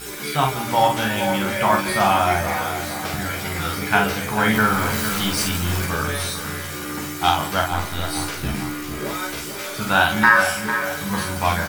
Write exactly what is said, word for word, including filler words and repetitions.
stuff involving, you know, Darkseid, and kind of the greater D C universe uh, references to, to that. Listen, bugger.